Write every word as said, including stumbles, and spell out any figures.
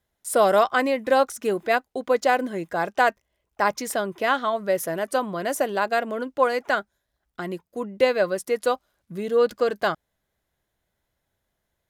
सोरो आनी ड्रग्स घेवप्यांक उपचार न्हयकारतात ताची संख्या हांव वेसनाचो मनसल्लागार म्हणून पळयतां आनी कुड्डे वेवस्थेचो विरोध करतां.